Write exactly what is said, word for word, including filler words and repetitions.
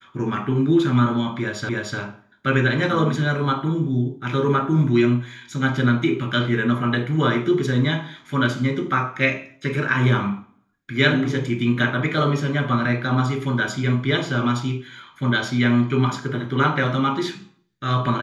Rumah tumbuh sama rumah biasa-biasa. Perbedaannya kalau misalnya rumah tumbuh atau rumah tumbuh yang sengaja nanti bakal direnov lantai dua itu biasanya fondasinya itu pakai ceker ayam biar bisa ditingkat. Tapi kalau misalnya Bang Reka masih fondasi yang biasa, masih fondasi yang cuma sekedar satu lantai, otomatis uh, Bang